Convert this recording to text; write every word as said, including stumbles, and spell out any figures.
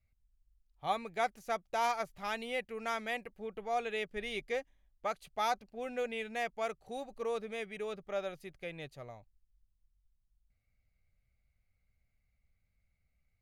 हम गत सप्ताह स्थानीय टूर्नामेन्ट फुटबॉल रेफरीक पक्षपातपूर्ण निर्णय पर खूब क्रोधमे विरोध प्रदर्शित कयने छलहुँ।